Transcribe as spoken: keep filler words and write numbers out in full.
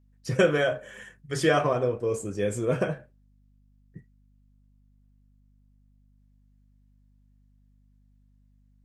就没有不需要花那么多时间，是吧？